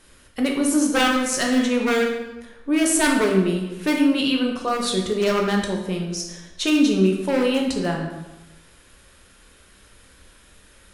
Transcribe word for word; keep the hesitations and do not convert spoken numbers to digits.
And it was as though this energy were reassembling me, fitting me even closer to the elemental things, changing me fully into them.